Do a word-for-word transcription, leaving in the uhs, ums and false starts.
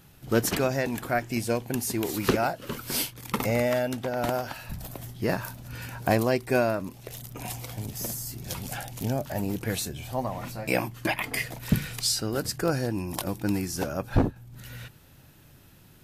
let's go ahead and crack these open, see what we got. And uh, yeah, I like, um, let me see, you know what? I need a pair of scissors. Hold on one second. I'm back. So let's go ahead and open these up.